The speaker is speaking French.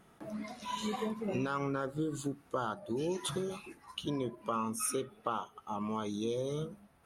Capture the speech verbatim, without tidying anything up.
N'en avez-vous pas d'autres qui ne pensaient pas à moi hier?